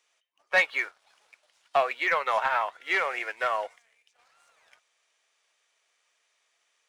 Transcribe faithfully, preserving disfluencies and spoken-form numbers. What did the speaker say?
Thank you. Oh, you don't know how. You don't even know.